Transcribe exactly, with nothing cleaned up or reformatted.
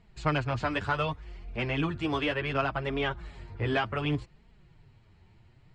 Personas nos han dejado en el último día debido a la pandemia en la provincia.